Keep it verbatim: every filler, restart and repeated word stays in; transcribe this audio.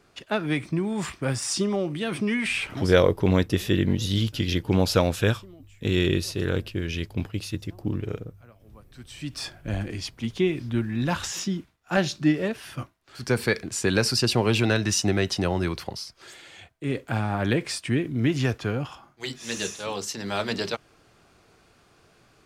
Avec nous, bah Simon, bienvenue. On verra comment étaient faites les musiques et que j'ai commencé à en faire. Et c'est là que j'ai compris que c'était cool. Alors on va tout de suite euh, expliquer de l'A R C I H D F. Tout à fait, c'est l'Association régionale des cinémas itinérants des Hauts-de-France. Et Alex, tu es médiateur. Oui, médiateur au cinéma, médiateur.